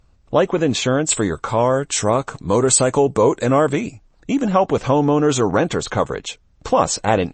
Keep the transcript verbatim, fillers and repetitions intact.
Like with insurance for your car, truck, motorcycle, boat, and R V. Even help with homeowners or renters coverage. Plus, add an